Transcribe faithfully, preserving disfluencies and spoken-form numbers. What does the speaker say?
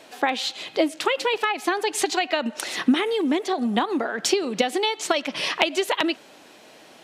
fresh. It's twenty twenty-five sounds like such like a monumental number too, doesn't it? Like I just, I mean.